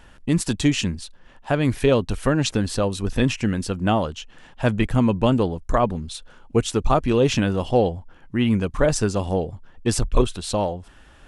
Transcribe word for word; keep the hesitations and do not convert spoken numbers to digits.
Institutions, having failed to furnish themselves with instruments of knowledge, have become a bundle of problems, which the population as a whole, reading the press as a whole, is supposed to solve.